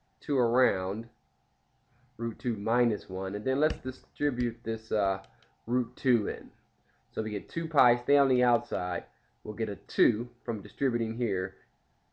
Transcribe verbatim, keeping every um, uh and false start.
two around, root two minus one, and then let's distribute this uh, root two in. So we get two pi, stay on the outside, we'll get a two from distributing here,